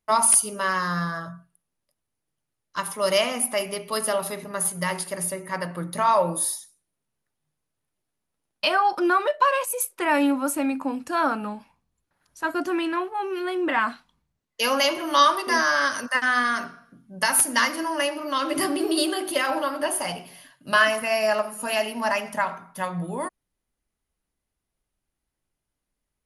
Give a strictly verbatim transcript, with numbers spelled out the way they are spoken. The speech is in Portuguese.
próxima à floresta e depois ela foi para uma cidade que era cercada por trolls? Eu não me parece estranho você me contando, só que eu também não vou me lembrar. Eu lembro o nome da, da, da cidade, eu não lembro o nome da menina, que é o nome da série. Mas é, ela foi ali morar em Trau- Trauburg.